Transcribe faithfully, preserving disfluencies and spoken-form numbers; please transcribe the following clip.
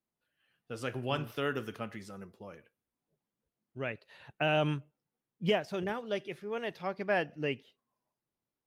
That's like one third of the country's unemployed. Right. Um, yeah. So now, like, if we want to talk about like